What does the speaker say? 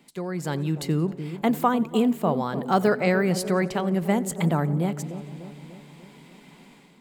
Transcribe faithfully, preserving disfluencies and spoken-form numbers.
stories on YouTube, and find info on other area storytelling events and our next